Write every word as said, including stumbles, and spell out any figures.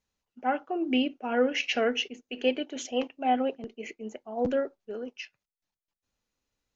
Barcombe Parish Church is dedicated to Saint Mary and is in the older village.